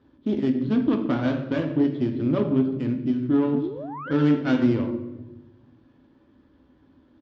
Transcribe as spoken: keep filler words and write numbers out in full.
He exemplifies that which is noblest in Israel's early ideal.